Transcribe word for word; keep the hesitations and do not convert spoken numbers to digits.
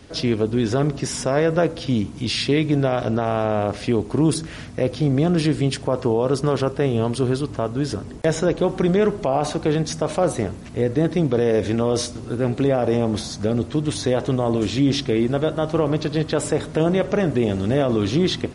do exame que saia daqui e chegue na, na Fiocruz é que em menos de vinte e quatro horas nós já tenhamos o resultado do exame. Esse daqui é o primeiro passo que a gente está fazendo. É, dentro em breve nós ampliaremos, dando tudo certo na logística e naturalmente a gente acertando e aprendendo, né, a logística.